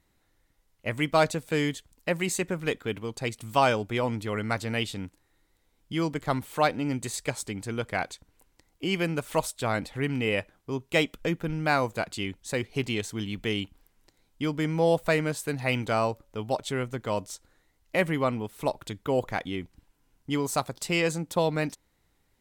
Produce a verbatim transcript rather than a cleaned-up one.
Every bite of food, every sip of liquid will taste vile beyond your imagination. You will become frightening and disgusting to look at. Even the frost giant Hrimnir will gape open-mouthed at you, so hideous will you be. You'll be more famous than Heimdall, the watcher of the gods. Everyone will flock to gawk at you. You will suffer tears and torment.